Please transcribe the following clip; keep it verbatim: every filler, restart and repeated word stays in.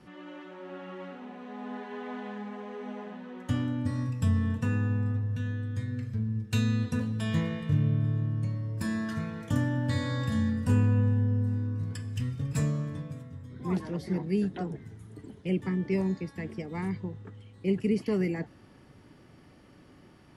Nuestro cerrito, el panteón que está aquí abajo, el Cristo de la